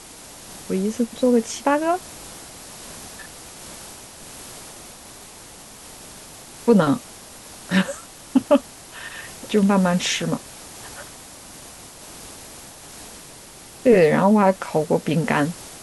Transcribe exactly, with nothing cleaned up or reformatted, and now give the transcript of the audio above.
我一次做个七八个，不能，就慢慢吃嘛。对，然后我还烤过饼干。